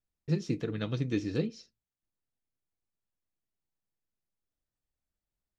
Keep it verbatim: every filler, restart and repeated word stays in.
Si terminamos en dieciséis.